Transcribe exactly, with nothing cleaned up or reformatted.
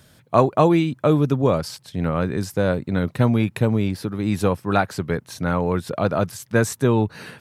Are, are we over the worst? You know, is there, you know, can we can we sort of ease off, relax a bit now, or is, are, are there still